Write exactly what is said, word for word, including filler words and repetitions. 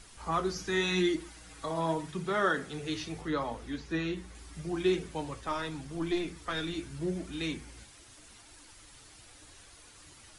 How to say um, to burn in Haitian Creole? You say boule one more time. Boule. Finally, boule.